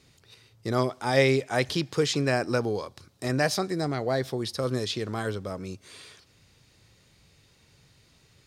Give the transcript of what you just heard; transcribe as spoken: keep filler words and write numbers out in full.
You know, I, I keep pushing that level up. And that's something that my wife always tells me that she admires about me.